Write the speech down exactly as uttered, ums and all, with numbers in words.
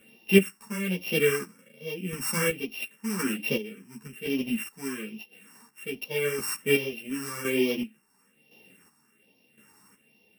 Just planets that are uh, inside that square each other. We consider to be squares. So Taurus, Philae, Urian.